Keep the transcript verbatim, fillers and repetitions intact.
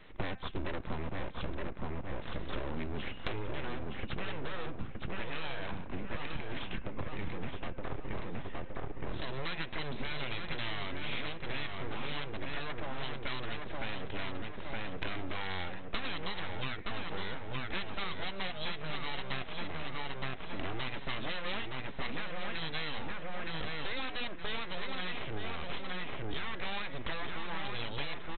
That's the better part of that, some better part of that, some so we was, you know, it's running well, it's running well, I'm quite used, I'm quite used, so the weather comes in and it can, uh, jump back for one, the developer runs down at the same time, at the same time, and, uh, I'm gonna learn something here, next time, I'm not leaving to go to my, leaving to go to my, I make it sound, yeah, right, make it sound, here's what we're gonna do, here's what we're gonna do, we're gonna do four elimination, elimination, your guys and girls, we're gonna leave.